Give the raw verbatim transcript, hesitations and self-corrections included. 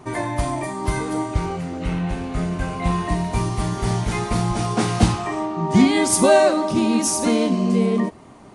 This world keeps spinning.